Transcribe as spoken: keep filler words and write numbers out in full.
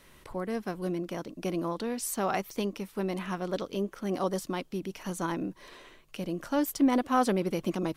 supportive of women getting, getting older. So I think if women have a little inkling, oh, this might be because I'm getting close to menopause, or maybe they think I might